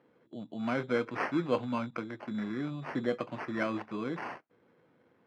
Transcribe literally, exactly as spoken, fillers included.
o, o mais breve possível, arrumar um emprego aqui mesmo, se der pra conciliar os dois.